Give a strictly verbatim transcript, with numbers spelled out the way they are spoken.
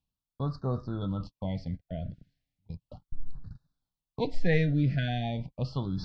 let's go through and let's apply some parameters. Let's say we have a solution.